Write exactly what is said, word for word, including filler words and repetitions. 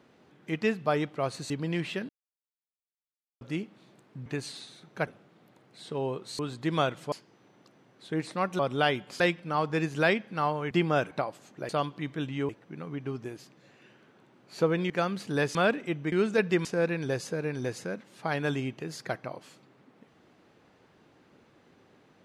It is by a process diminution of the this cut. So, so it's dimmer. For, so it's not like light. Like now there is light, now it's dimmer off. Like some people you you know we do this. So when it becomes lesser, it becomes the dimmer and lesser and lesser. Finally, it is cut off.